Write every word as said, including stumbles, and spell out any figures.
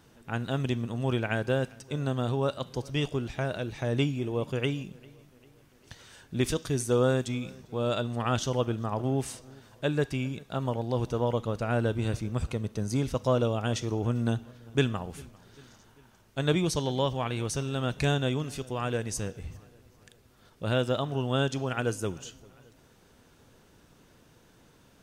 عن أمر من أمور العادات، إنما هو التطبيق الحالي الواقعي لفقه الزواج والمعاشرة بالمعروف التي أمر الله تبارك وتعالى بها في محكم التنزيل، فقال وعاشروهن بالمعروف. النبي صلى الله عليه وسلم كان ينفق على نسائه، وهذا أمر واجب على الزوج.